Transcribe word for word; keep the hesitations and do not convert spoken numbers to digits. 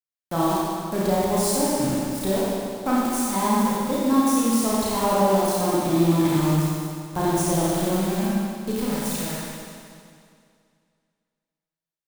Thought her death was certain. Still, from his hand, it did not seem so terrible as from anyone else, but instead of killing her, he caressed her.